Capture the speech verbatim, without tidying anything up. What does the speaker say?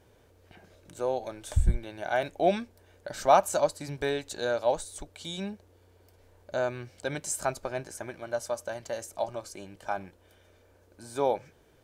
So, und fügen den hier ein, um das Schwarze aus diesem Bild äh, rauszukien, ähm, damit es transparent ist, damit man das, was dahinter ist, auch noch sehen kann. So,